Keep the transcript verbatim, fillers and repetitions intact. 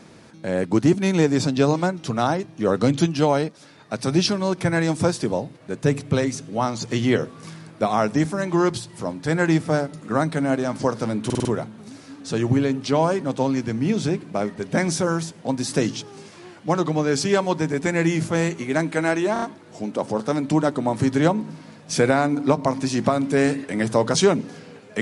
Uh, good evening, ladies and gentlemen. Tonight you are going to enjoy a traditional Canarian festival that takes place once a year. There are different groups from Tenerife, Gran Canaria and Fuerteventura. So you will enjoy not only the music, but the dancers on the stage. Bueno, como decíamos, desde Tenerife y Gran Canaria, junto a Fuerteventura como anfitrión, serán los participantes en esta ocasión.